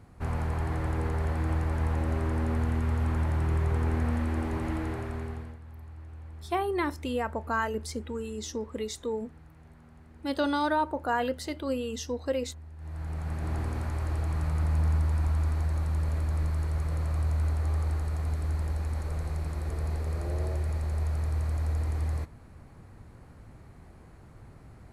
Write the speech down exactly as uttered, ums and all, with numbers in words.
Ποια είναι αυτή η αποκάλυψη του Ιησού Χριστού? Με τον όρο αποκάλυψη του Ιησού Χριστού